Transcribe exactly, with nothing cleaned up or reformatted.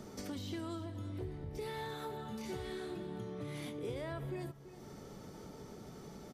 for sure. Downtown, everything.